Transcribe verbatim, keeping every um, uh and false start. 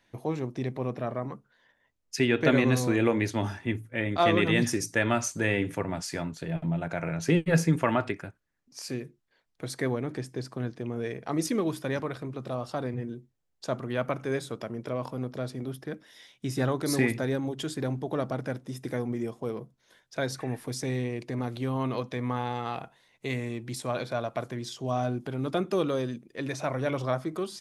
videojuegos, yo tiré por otra rama, Sí, yo también estudié lo pero... mismo, in- eh, Ah, bueno, ingeniería en mira, sistemas de información se llama la carrera. Sí, es informática. sí, pues qué bueno que estés con el tema de... A mí sí me gustaría, por ejemplo, trabajar en el... O sea, porque ya aparte de eso, también trabajo en otras industrias, y si algo que me Sí, gustaría mucho sería un poco la parte artística de un videojuego, ¿sabes? Como fuese tema guión o tema eh, visual, o sea, la parte visual, pero no tanto lo, el, el desarrollar los gráficos,